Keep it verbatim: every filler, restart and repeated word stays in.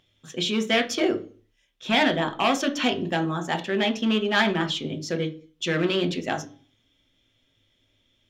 Issues there too. Canada also tightened gun laws after a nineteen eighty-nine mass shooting. So did Germany in two thousand.